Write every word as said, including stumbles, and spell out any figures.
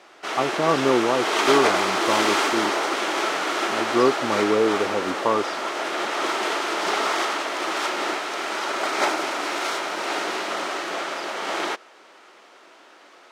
I found no life stirring in the somber street. I groped my way with a heavy heart.